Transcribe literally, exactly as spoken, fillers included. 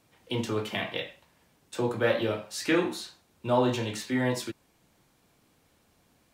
into account yet. Talk about your skills, knowledge and experience with